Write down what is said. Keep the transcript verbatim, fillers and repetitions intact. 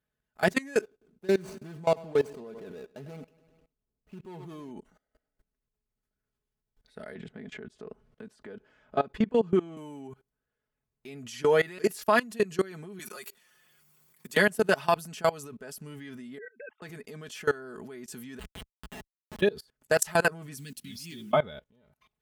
I think that there's there's multiple ways to look at it. I think people who, sorry, just making sure it's still it's good. Uh, people who enjoyed it. It's fine to enjoy a movie. Like Darren said that Hobbs and Shaw was the best movie of the year. That's like an immature way to view that. It is. That's how that movie's meant to be viewed. By that. Yeah.